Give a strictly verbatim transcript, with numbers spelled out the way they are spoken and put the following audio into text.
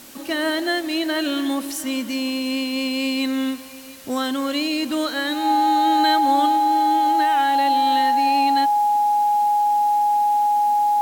كان من المفسدين ونريد أن نمن